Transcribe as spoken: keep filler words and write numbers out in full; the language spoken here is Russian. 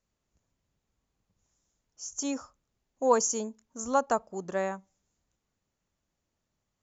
стих осень златокудрая